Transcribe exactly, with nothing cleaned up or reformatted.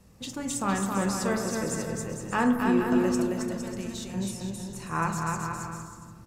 digitally sign for a service visit and view a list of destinations, tasks,